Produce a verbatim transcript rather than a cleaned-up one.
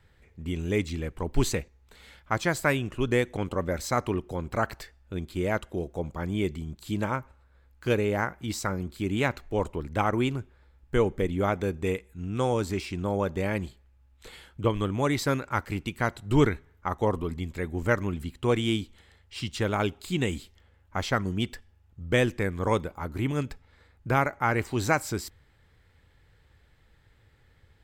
din legile propuse. Aceasta include controversatul contract încheiat cu o companie din China, căreia i s-a închiriat portul Darwin pe o perioadă de nouăzeci și nouă de ani. Domnul Morrison a criticat dur acordul dintre guvernul Victoriei și cel al Chinei, așa numit Belt and Road Agreement, dar a refuzat să